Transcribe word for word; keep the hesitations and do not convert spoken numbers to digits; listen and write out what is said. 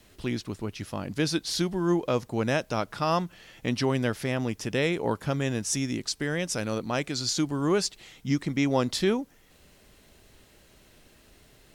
pleased with what you find. Visit Subaru of Gwinnett dot com and join their family today, or come in and see the experience. I know that Mike is a Subaruist. You can be one too.